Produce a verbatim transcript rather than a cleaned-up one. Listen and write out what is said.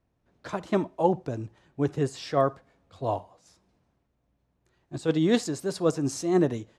cut him open with his sharp claws. And so to Eustace, this was insanity.